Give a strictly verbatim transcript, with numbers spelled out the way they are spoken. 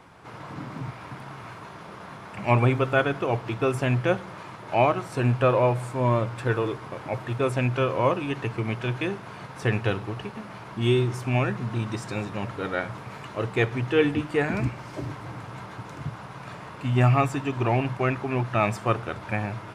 और वही बता रहे थे ऑप्टिकल सेंटर और सेंटर ऑफ थ्रेडो ऑप्टिकल सेंटर और ये टेक्योमीटर के सेंटर को, ठीक है, ये स्मॉल डी डिस्टेंस नोट कर रहा है। और कैपिटल डी क्या है कि यहाँ से जो ग्राउंड पॉइंट को हम लोग ट्रांसफ़र करते हैं